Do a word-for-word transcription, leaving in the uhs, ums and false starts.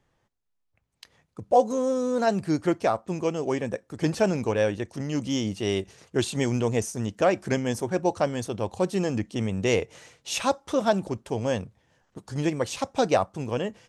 그 뻐근한 그 그렇게 아픈 거는 오히려 나- 그 괜찮은 거래요. 이제 근육이 이제 열심히 운동했으니까 그러면서 회복하면서 더 커지는 느낌인데 샤프한 고통은 굉장히 막 샤프하게 아픈 거는